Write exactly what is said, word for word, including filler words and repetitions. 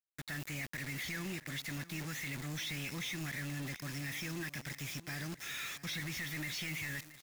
importante a prevención e por este motivo celebrouse hoxe unha reunión de coordinación na que participaron os servizos de emerxencia